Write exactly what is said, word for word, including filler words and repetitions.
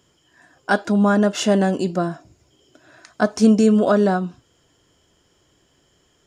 at humanap siya ng iba at hindi mo alam